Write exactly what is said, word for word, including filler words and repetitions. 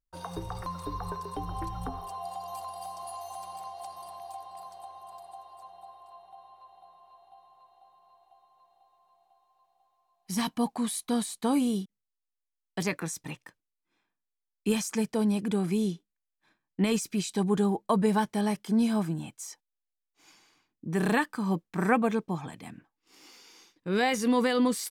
Za pokus to stojí, řekl Sprig. Jestli to někdo ví, nejspíš to budou obyvatele knihovnic. Drak ho probodl pohledem. Vezmu Vilmu